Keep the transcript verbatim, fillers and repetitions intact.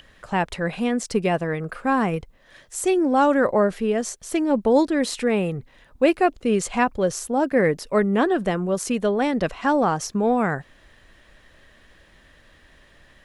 clapped her hands together and cried, "Sing louder, Orpheus, sing a bolder strain. Wake up these hapless sluggards, or none of them will see the land of Hellas more."